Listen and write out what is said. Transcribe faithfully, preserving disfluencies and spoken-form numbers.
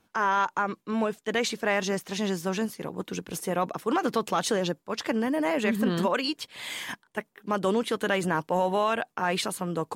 A, a môj vtedajší frajer, že je strašne, že zožen si robotu, že proste rob. A furt ma do toho tlačil, že počkaj, ne, ne, ne, že ja chcem mm-hmm. tvoriť. Tak ma donútil teda ísť na pohovor a išla som do